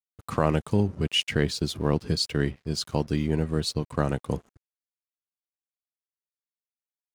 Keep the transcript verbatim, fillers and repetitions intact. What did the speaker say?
A chronicle which traces world history is called the Universal Chronicle.